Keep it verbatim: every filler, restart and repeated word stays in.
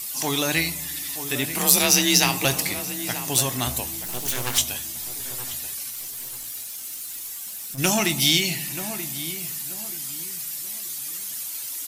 spoilery, tedy prozrazení zápletky. Tak pozor na to. Dobře počte. Mnoho lidí, mnoho lidí